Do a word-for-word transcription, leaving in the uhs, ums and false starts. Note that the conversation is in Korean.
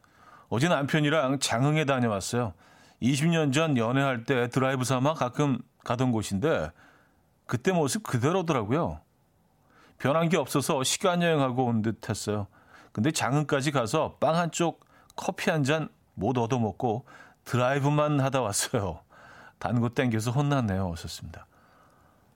어제 남편이랑 장흥에 다녀왔어요. 이십 년 전 연애할 때 드라이브 삼아 가끔 가던 곳인데 그때 모습 그대로더라고요. 변한 게 없어서 시간 여행하고 온 듯 했어요. 근데 장흥까지 가서 빵 한쪽, 커피 한 잔 못 얻어먹고 드라이브만 하다 왔어요. 단 거 땡겨서 혼났네요. 하셨습니다.